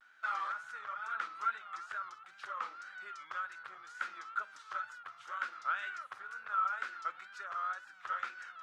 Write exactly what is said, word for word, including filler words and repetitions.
I say I'm running, running, cause I'm in control. Hypnotic, gonna see a couple shots of Patron. I ain't you feeling alright? I'll get your eyes a crane.